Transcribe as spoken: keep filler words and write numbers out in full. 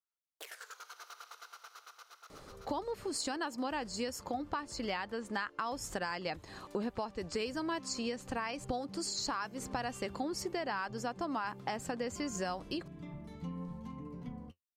Como funcionam as moradias compartilhadas na Austrália? O repórter Jason Matias traz pontos chaves para ser considerados a tomar essa decisão e